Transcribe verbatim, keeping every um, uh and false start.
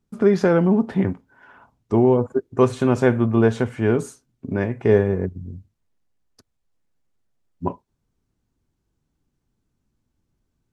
três séries ao mesmo tempo. Tô, tô assistindo a série do The Last of Us, né? Que é.